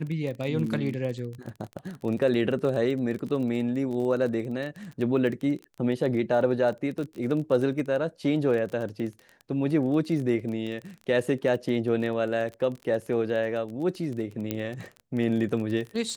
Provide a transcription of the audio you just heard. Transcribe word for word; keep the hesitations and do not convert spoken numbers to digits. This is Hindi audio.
भी है भाई, उनका लीडर है जो। उनका लीडर तो है ही। मेरे को तो मेनली वो वाला देखना है जब वो लड़की हमेशा गिटार बजाती है तो एकदम पजल की तरह चेंज हो जाता है हर चीज। तो मुझे वो चीज देखनी है, कैसे क्या चेंज होने वाला है, कब कैसे हो जाएगा, वो चीज देखनी है मेनली तो मुझे। अरे